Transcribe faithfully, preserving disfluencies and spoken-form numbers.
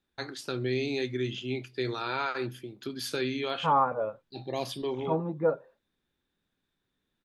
Sagres também, a igrejinha que tem lá, enfim, tudo isso aí eu acho que Cara, na próxima eu vão vou. me, Ga-